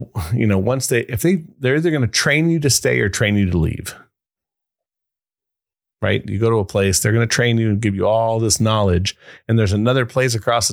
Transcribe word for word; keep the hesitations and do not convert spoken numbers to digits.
you know, once they, if they, they're either going to train you to stay or train you to leave. Right? You go to a place, they're going to train you and give you all this knowledge. And there's another place across